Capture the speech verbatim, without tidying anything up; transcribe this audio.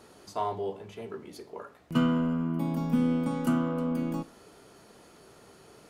ensemble and chamber music work.